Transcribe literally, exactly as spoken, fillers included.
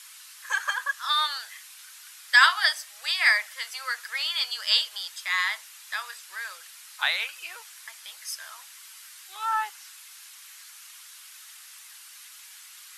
um, that was weird, because you were green and you ate me, Chad. That was rude. I ate you? I think so. What?